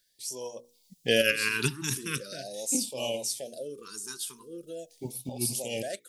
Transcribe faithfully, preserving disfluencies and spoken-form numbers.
So. Ja, ja, das ist von, das ist von Euro. Also, das ist von Euro auf seinen Back